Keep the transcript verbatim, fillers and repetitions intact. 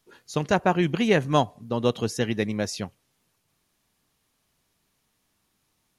sont apparus brièvement dans d'autres séries d'animation.